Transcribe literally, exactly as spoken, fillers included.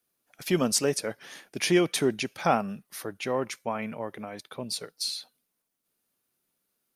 A few months later, the trio toured Japan for George Wein organized concerts.